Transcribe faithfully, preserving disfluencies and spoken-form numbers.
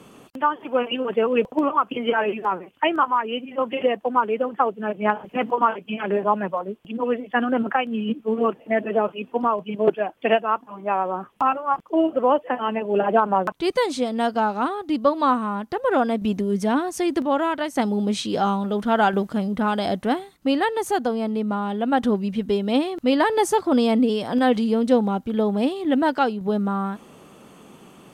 တောင်းရှိပွဲမျိုးတွေဦးခုလုံးကပြင်စရာတွေပါပဲအဲ့မှာမှအရေးကြီးဆုံးဖြစ်တဲ့ပုံမှန်၄၃၆ကျန်တဲ့အဲ့ပုံမှန်ကြီးကလွယ်ကောင်းမယ်ပေါ့လေဒီမိုကရေစီစံနှုန်းနဲ့မကိုက်ညီဘူးလို့တဲ့အတွက်ကြောင့်ဒီပုံမှန်ကိုပြင်ဖို့အတွက်တရက်သားပေါင်ရတာပါအားလုံးကကိုယ်သဘောဆန္ဒနဲ့ကိုလာကြမှာဒေသရှင်အနက်ကကဒီပုံမှန်ဟာတပ်မတော်နဲ့ပြည်သူကြားစိတ်သဘောထားတိုက်ဆိုင်မှုမရှိအောင်လှုပ်ထားတာလို့ခံယူထားတဲ့အတွက်မေလ၂၃ရက်နေ့မှာလက်မှတ်ထိုးပြီးဖြစ်ပေမယ့်မေလ၂၉ရက်နေ့ N L D ရုံးချုပ်မှာပြုလုပ်မယ်လက်မှတ်ကောက်ယူပွဲမှာ